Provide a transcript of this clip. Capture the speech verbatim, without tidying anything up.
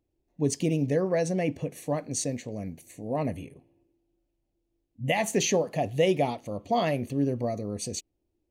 was getting their resume put front and central in front of you. That's the shortcut they got for applying through their brother or sister.